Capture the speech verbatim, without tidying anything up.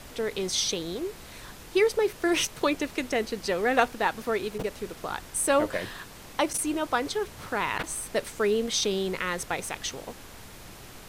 character is Shane. Here's my first point of contention, Joe, right off the bat before I even get through the plot. So okay. I've seen a bunch of press that frame Shane as bisexual.